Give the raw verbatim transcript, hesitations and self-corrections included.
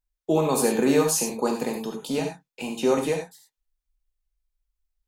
Unos del Río se encuentra en Turquía, en Georgia,